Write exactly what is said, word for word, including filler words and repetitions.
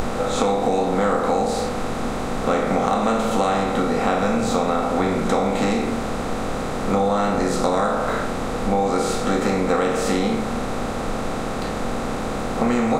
so-called miracles, like Muhammad flying to the heavens on a winged donkey, Noah and his ark, Moses splitting the Red Sea. I mean, what